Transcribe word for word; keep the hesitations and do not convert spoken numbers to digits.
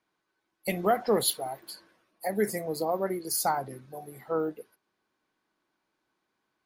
In retrospect, everything was already decided when we heard